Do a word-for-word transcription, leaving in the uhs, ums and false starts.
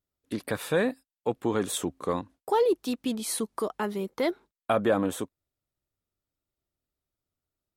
Il caffè oppure il succo? Quali tipi di succo avete? Abbiamo il succo